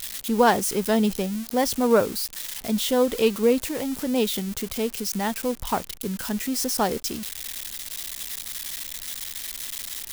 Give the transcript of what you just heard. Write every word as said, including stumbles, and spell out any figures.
He was, if anything, less morose, and showed a greater inclination to take his natural part in country society.